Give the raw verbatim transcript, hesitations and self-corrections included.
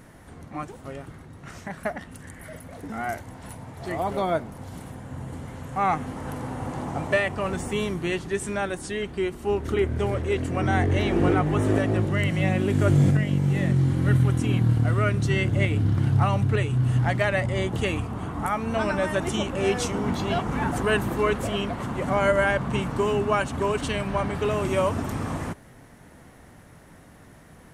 Much for you. Alright. All good. Huh. I'm back on the scene, bitch. This is not a secret. Full clip, don't itch when I aim. When I bust it at the brain, yeah, I lick up the train, yeah. Red fourteen, I run J A. I don't play. I got an A K. I'm known as a T H U G. It's Red fourteen. You R I P. Go watch, go chain, want me glow, yo.